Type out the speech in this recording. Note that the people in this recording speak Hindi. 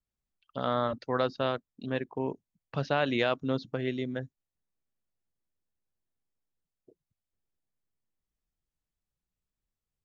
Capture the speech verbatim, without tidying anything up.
हाँ, थोड़ा सा मेरे को फंसा लिया आपने उस पहेली में।